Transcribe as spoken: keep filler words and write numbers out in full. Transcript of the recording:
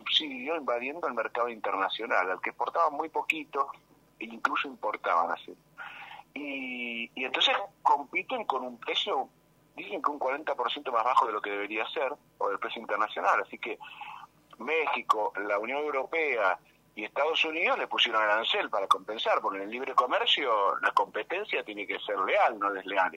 siguió invadiendo el mercado internacional, al que exportaban muy poquito, e incluso importaban así. Y, y entonces compiten con un precio, dicen que un cuarenta por ciento más bajo de lo que debería ser, o del precio internacional, así que México, la Unión Europea y Estados Unidos le pusieron arancel para compensar, porque en el libre comercio la competencia tiene que ser leal, no desleal.